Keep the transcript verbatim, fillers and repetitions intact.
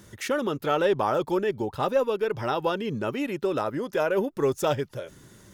શિક્ષણ મંત્રાલય બાળકોને ગોખાવ્યા વગર ભણાવવાની નવી રીતો લાવ્યું ત્યારે હું પ્રોત્સાહિત થયો.